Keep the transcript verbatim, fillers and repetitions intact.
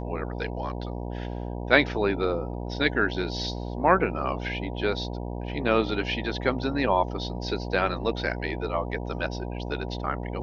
whatever they want. And thankfully, the Snickers is smart enough. She just she knows that if she just comes in the office and sits down and looks at me, that I'll get the message that it's time to go